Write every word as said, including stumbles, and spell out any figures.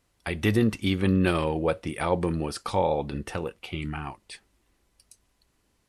I didn't even know what the album was called until it came out.